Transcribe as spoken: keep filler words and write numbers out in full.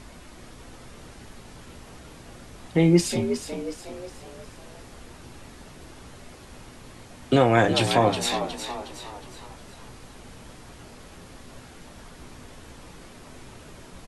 Que isso? Não é, de fato.